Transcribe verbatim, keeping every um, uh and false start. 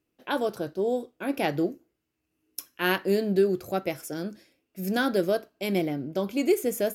à votre tour un cadeau à une, deux ou trois personnes venant de votre M L M. Donc, l'idée, c'est ça,